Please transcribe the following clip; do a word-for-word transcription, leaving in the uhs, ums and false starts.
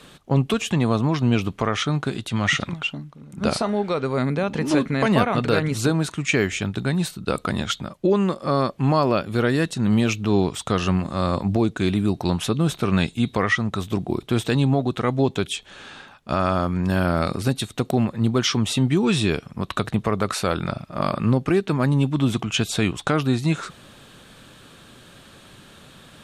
Он точно невозможен между Порошенко и Тимошенко. Тимошенко да. Ну, самоугадываемый, да, отрицательная ну, понятно, пара, антагонисты. Да, взаимоисключающие антагонисты, да, конечно. Он э, маловероятен между, скажем, э, Бойко или Вилкулом с одной стороны и Порошенко с другой. То есть они могут работать, э, э, знаете, в таком небольшом симбиозе, вот как ни парадоксально, э, но при этом они не будут заключать союз. Каждый из них